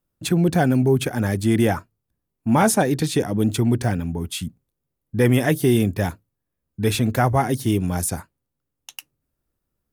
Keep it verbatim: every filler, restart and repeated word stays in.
Abincin mutanen Bauchi a Najeriya. Masa ita ce abincin mutanen Bauchi. Da me ake yin ta? Da shinkafa ake yin masa.